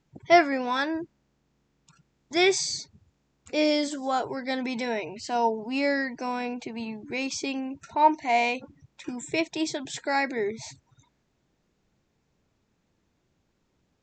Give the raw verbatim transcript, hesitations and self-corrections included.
Hey everyone, this is what we're going to be doing. So we're going to be racing Pompeii to fifty subscribers.